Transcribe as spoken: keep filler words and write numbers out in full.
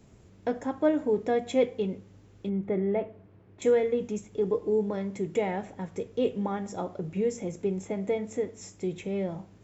A couple who tortured an intellectually disabled woman to death after eight months of abuse has been sentenced to jail